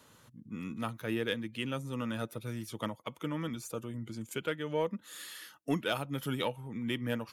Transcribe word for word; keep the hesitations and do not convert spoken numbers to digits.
nach dem Karriereende gehen lassen, sondern er hat tatsächlich sogar noch abgenommen, ist dadurch ein bisschen fitter geworden. Und er hat natürlich auch nebenher noch